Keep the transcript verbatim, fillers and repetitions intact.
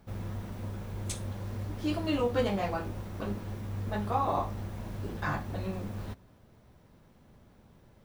พี่ก็ไม่รู้เป็นยังไงวันมันมันก็อึดอัดมัน